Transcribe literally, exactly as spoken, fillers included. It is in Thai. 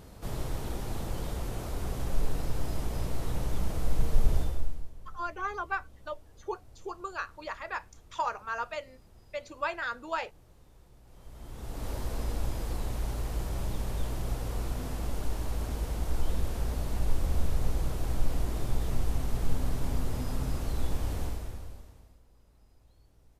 เออได้แล้วแบบแล้วชุดชุดมึงอ่ะกูอยากให้แบบถอดออกมาแล้วเป็นเป็นชุดว่ายน้ำด้วย